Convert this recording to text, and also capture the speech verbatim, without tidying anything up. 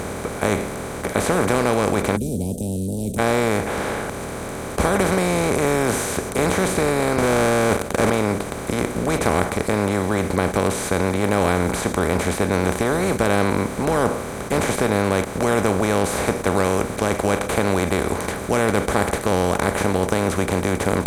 I, I sort of don't know what we can do about them. Like, I, part of me is interested in the, I mean, we talk and you read my posts and you know I'm super interested in the theory, but I'm more interested in like where the wheels hit the road, like what can we do? What are the practical, actionable things we can do to improve